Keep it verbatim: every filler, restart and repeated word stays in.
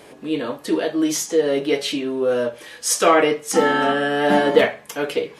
you know, to at least uh, get you uh, started uh, there. Okay.